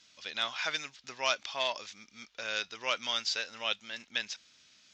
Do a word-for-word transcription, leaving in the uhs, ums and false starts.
of it. Now, having the, the right part of uh, the right mindset and the right men- mentality